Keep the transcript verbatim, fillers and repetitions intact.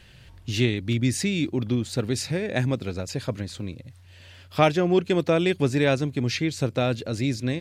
ये BBC Urdu service है। अहमद रजा से खबरें सुनिए। खारजा उमूर के मुतालिक वज़ीर आज़म के मुशीर सरताज अजीज़ ने